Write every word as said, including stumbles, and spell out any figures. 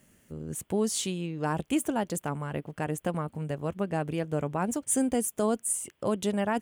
spus și artistul acesta mare cu care stăm acum de vorbă, Gabriel Dorobanțu, sunteți toți o generație